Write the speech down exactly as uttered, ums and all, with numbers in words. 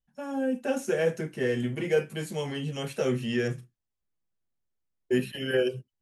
Ai, tá certo, Kelly. Obrigado por esse momento de nostalgia. Deixa eu ver.